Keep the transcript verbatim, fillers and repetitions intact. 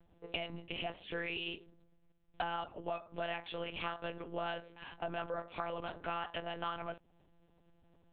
in history, uh, what what actually happened was a member of Parliament got an anonymous